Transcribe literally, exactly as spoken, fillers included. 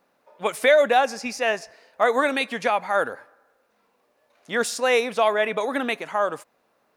What Pharaoh does is he says, all right, we're going to make your job harder. You're slaves already, but we're going to make it harder.